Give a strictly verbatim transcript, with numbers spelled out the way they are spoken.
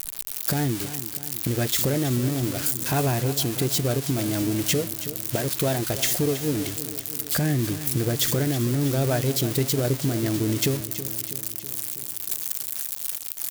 kandi nibakikorana munonga haba hariho ekintu eki barikumanya ngu nikyo barikutwara nka kikuru obundi kandi nibakikorana munonga haba hariho ekintu eki barikumanya ngu nikyo